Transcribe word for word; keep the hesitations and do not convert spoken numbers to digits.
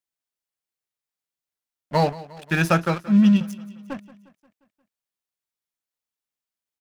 Bon, je te laisse encore une minute.